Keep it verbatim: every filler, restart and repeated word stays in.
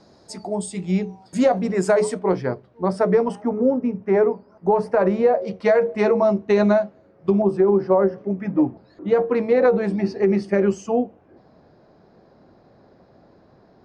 se conseguir viabilizar esse projeto. Nós sabemos que o mundo inteiro gostaria e quer ter uma antena do Museu Georges Pompidou. E a primeira do Hemisfério Sul